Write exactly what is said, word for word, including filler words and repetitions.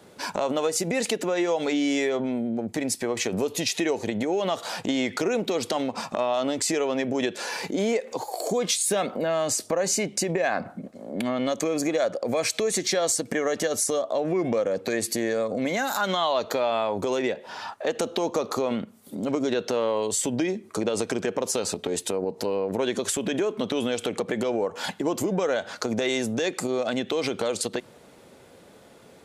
В Новосибирске твоем и, в принципе, вообще в двадцати четырёх регионах, и Крым тоже там аннексированный будет. И хочется спросить тебя, на твой взгляд, во что сейчас превратятся выборы? То есть у меня аналог в голове – это то, как выглядят суды, когда закрытые процессы. То есть вот вроде как суд идет, но ты узнаешь только приговор. И вот выборы, когда есть ДЭК, они тоже кажутся такими.